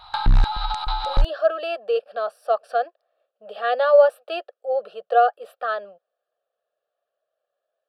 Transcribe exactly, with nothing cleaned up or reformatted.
उनीहरूले देख्न सक्छन् ध्यानावस्थित ऊभित्र स्थान